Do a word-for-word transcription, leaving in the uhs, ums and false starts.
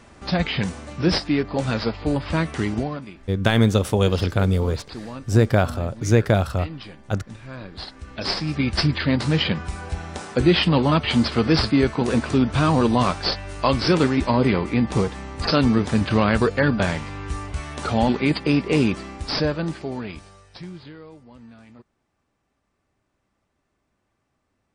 Protection. This vehicle has a full factory warranty. Diamonds are forever של קניה ווסט. זה ככה, זה ככה. A C V T transmission. Additional options for this vehicle include power locks, auxiliary audio input, sunroof and driver airbag. Call eight eight eight, seven four eight, two zero one nine.